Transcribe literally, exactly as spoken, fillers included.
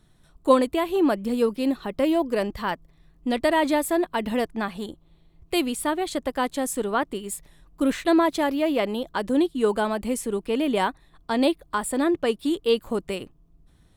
कोणत्याही मध्ययुगीन हठयोग ग्रंथात नटराजासन आढळत नाही, ते विसाव्या शतकाच्या सुरुवातीस कृष्णमाचार्य यांनी आधुनिक योगामध्ये सुरू केलेल्या अनेक आसनांपैकी एक होते.